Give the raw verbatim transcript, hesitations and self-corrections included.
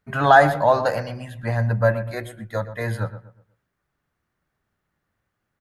Neutralize all the enemies behind the barricades with your taser.